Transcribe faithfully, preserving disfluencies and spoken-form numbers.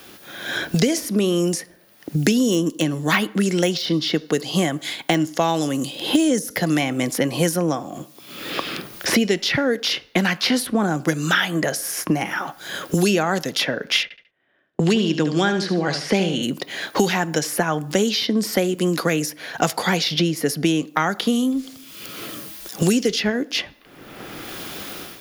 This means being in right relationship with him and following his commandments and his alone. See, the church, and I just want to remind us now, we are the church. We, the ones who are saved, who have the salvation-saving grace of Christ Jesus being our King, we, the church,